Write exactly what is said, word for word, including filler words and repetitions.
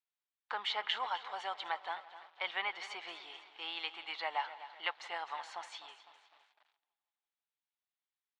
Comme chaque jour à trois heures du matin, elle venait de s'éveiller et il était déjà là, l'observant sans ciller.